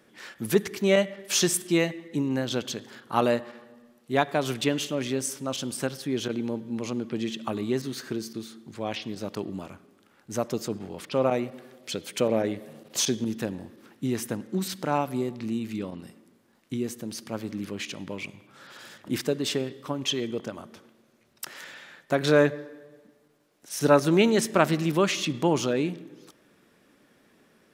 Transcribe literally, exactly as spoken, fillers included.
Wytknie wszystkie inne rzeczy. Ale jakaż wdzięczność jest w naszym sercu, jeżeli mo- możemy powiedzieć, ale Jezus Chrystus właśnie za to umarł. Za to, co było wczoraj, przedwczoraj, trzy dni temu. I jestem usprawiedliwiony. I jestem sprawiedliwością Bożą. I wtedy się kończy jego temat. Także zrozumienie sprawiedliwości Bożej